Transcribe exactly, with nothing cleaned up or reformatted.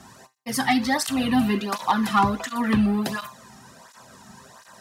Okay, so I just made a video on how to remove your